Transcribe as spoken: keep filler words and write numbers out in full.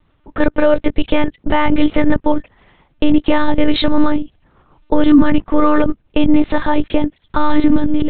പ്രവർത്തിപ്പിക്കാൻ ബാങ്കിൽ ചെന്നപ്പോൾ എനിക്ക് ആകെ വിഷമമായി. ഒരു മണിക്കൂറോളം എന്നെ സഹായിക്കാൻ ആരും വന്നില്ല.